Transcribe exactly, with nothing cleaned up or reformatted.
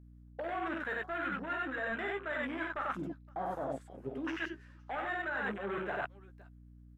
On ne traite pas le bois de la même manière partout. En France, on le touche, en Allemagne, on le tape.